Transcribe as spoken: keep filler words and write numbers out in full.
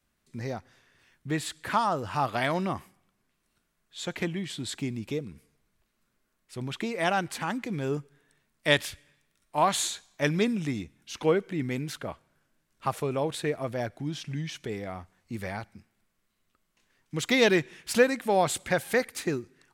her. Hvis karret har revner, så kan lyset skinne igennem. Så måske er der en tanke med, at os almindelige, skrøbelige mennesker har fået lov til at være Guds lysbærere i verden. Måske er det slet ikke vores perfekthed